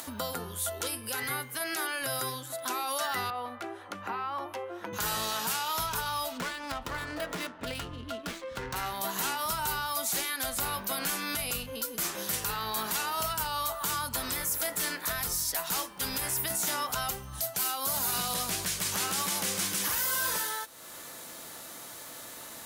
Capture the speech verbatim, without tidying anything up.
boost. We got nothing to lose. How, how, how, how, how, how, bring a friend if you please. How, how, how, Santa's open to me. How, how, how, all the misfits and us. I hope the misfits show up. How, how, how, how.